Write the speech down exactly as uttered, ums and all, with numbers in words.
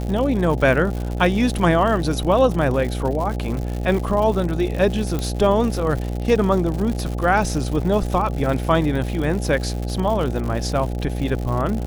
Knowing no better, I used my arms as well as my legs for walking, and crawled under the edges of stones or hid among the roots of grasses with no thought beyond finding a few insects smaller than myself to feed upon.